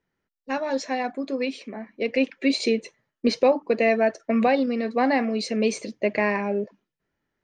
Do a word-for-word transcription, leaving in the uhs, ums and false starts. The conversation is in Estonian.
Laval sajab uduvihma ja kõik püssid, mis pauku teevad, on valminud Vanemuise meistrite käe all.